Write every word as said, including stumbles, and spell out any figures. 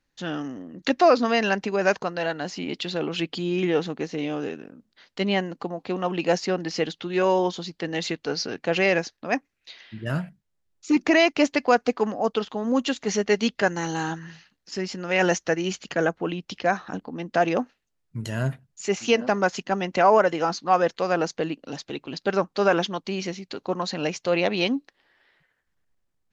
Em, que todos no ven en la antigüedad cuando eran así hechos a los riquillos o qué sé yo, de- de- tenían como que una obligación de ser estudiosos y tener ciertas eh, carreras, ¿no ve? ¿Ya? Se cree que este cuate, como otros, como muchos que se dedican a la, se dice, no ve, a la estadística, a la política, al comentario, ¿Ya? se sientan básicamente ahora, digamos, no a ver todas las peli- las películas, perdón, todas las noticias y to- conocen la historia bien,